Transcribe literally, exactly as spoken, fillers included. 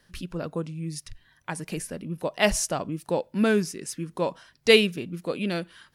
people that God used as a case study. We've got Esther, we've got Moses, we've got David, we've got, you know,